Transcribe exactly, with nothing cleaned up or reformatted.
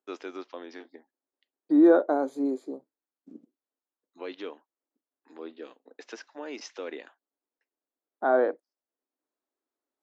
Dos, tres, dos para mí, ¿sí o qué? Sí, ah, ah, sí, sí. Voy yo, voy yo. Esta es como de historia. A ver,